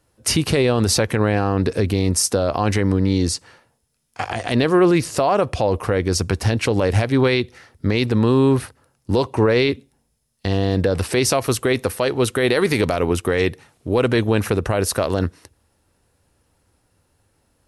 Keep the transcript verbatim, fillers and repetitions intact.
T K O in the second round against uh, Andre Muniz. I, I never really thought of Paul Craig as a potential light heavyweight. Made the move, looked great, and uh, the face-off was great. The fight was great. Everything about it was great. What a big win for the Pride of Scotland.